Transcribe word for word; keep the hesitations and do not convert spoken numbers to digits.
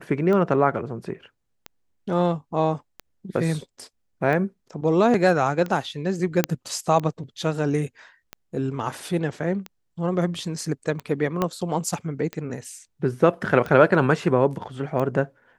في جنيه وانا اطلعك على الاسانسير. اه اه، بس. فهمت. فاهم. طب والله جدع جدع، عشان الناس دي بجد بتستعبط وبتشغل ايه المعفنة، فاهم؟ وانا ما بحبش الناس اللي بتعمل كده، بيعملوا نفسهم انصح من بقية الناس. بالظبط، خلي خلي بالك انا ماشي بواب بخصوص الحوار ده.